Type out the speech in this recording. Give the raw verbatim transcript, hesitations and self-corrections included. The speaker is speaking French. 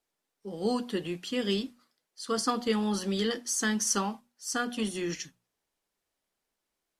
Route du Pierry, soixante et onze mille cinq cents Saint-Usuge